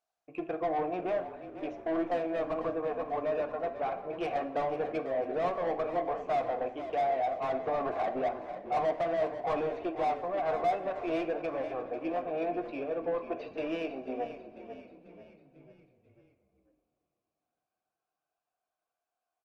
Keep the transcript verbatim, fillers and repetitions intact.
क्योंकि तेरे को वो नहीं दिया कि स्कूल टाइम में अपन को जब ऐसे बोला जाता था क्लास में कि हेड डाउन करके बैठ जाओ, तो अपन को गुस्सा आता था कि क्या है यार फालतू में बैठा दिया। अब अपन कॉलेज की क्लासों में हर बार बस यही करके बैठे होते हैं कि बस नींद जो चाहिए मेरे को, बहुत कुछ चाहिए हिंदी में।